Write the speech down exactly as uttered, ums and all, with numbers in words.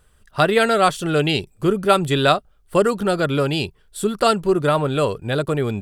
హర్యానా రాష్ట్రంలోని గురుగ్రామ్ జిల్లా ఫరూఖ్నగర్లోని సుల్తాన్పూర్ గ్రామంలో నెలకొని ఉంది.